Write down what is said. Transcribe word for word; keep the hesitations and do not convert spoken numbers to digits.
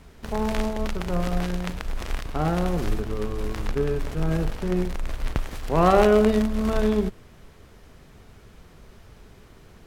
All the night, how little did I think, while in my